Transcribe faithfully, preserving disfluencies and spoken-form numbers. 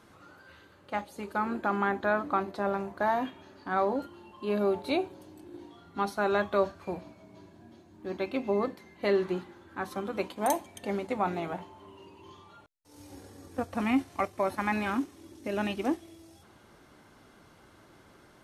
Capsicum टमाटर कंचा लंका आउ ये होची मसाला टोफू जोटा कि बहुत हेल्दी। आसतु देखिबा केमिति बनैबा। प्रथमे अल्प सामान्य तेल नहीं जिबा